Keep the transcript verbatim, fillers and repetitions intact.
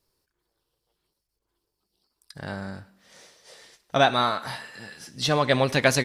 Eh, Vabbè, ma eh, diciamo che molte case